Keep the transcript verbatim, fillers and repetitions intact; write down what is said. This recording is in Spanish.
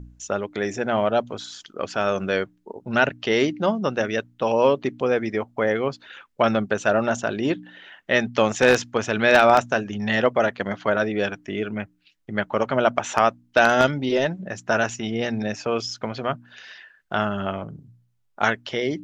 sea, lo que le dicen ahora, pues, o sea, donde un arcade, ¿no? Donde había todo tipo de videojuegos cuando empezaron a salir. Entonces, pues él me daba hasta el dinero para que me fuera a divertirme. Y me acuerdo que me la pasaba tan bien estar así en esos, ¿cómo se llama? Ah, arcade.